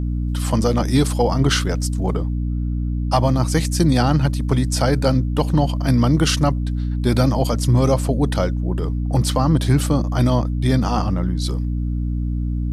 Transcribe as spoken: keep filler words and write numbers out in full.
von seiner Ehefrau angeschwärzt wurde. Aber nach sechzehn Jahren hat die Polizei dann doch noch einen Mann geschnappt, der dann auch als Mörder verurteilt wurde. Und zwar mit Hilfe einer D N A-Analyse.